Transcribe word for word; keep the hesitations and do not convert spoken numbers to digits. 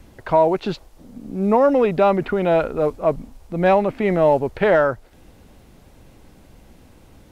a call, which is normally done between a, a, a, the male and the female of a pair.